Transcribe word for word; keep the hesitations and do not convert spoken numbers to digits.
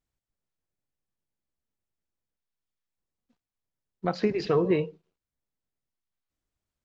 Bác sĩ thì xấu gì?